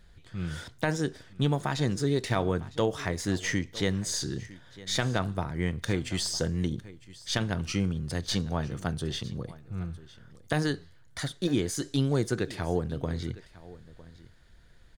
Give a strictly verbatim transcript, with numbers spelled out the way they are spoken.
嗯，但是你有没有发现这些条文都还是去坚持香港法院可以去审理香港居民在境外的犯罪行为？嗯，但是他也是因为这个条文的关系，